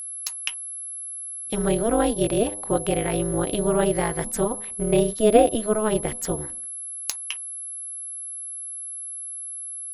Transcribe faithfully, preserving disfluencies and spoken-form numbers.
ĩmwe igũrũ wa igĩrĩ kuongerera ĩmwe igũrũ wa ithathatũ nĩ igĩrĩ igũrũ wa ithatũ.